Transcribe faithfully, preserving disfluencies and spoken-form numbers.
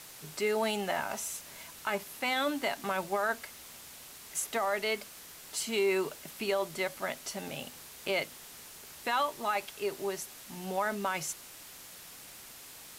doing this, I found that my work started to feel different to me. It felt like it was more my